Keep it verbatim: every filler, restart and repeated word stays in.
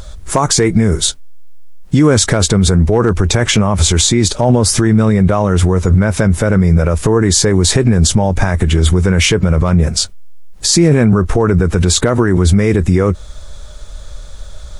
Fox eight News. U S Customs and Border Protection officers seized almost three million dollars worth of methamphetamine that authorities say was hidden in small packages within a shipment of onions. C N N reported that the discovery was made at the O